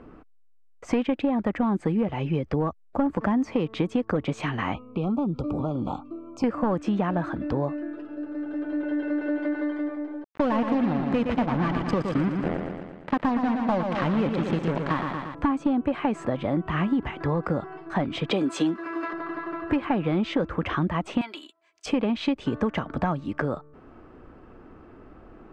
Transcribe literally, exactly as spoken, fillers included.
随着这样的状子越来越多，官府干脆直接搁置下来，连问都不问了。最后积压了很多。后来朱猛被派往那里做巡抚，他到任后查阅这些旧案，发现被害死的人达一百多个，很是震惊。被害人涉途长达千里，却连尸体都找不到一个。